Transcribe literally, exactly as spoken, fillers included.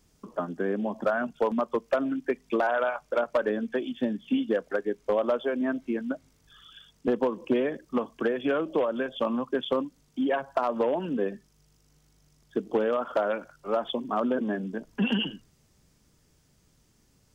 importante demostrar en forma totalmente clara, transparente y sencilla para que toda la ciudadanía entienda de por qué los precios actuales son los que son y hasta dónde se puede bajar razonablemente